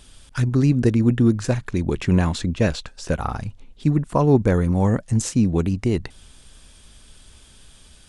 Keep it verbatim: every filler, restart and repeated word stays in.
"I believe that he would do exactly what you now suggest," said I. "He would follow Barrymore and see what he did."